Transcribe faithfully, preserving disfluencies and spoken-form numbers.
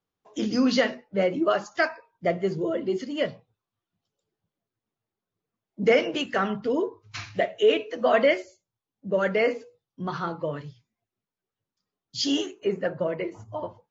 illusion where you are stuck that this world is real. Then we come to the eighth goddess, goddess Mahagauri. She is the goddess of